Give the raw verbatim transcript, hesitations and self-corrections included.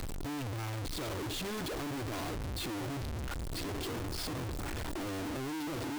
So huge underdog to to the kids. So um, and then you got the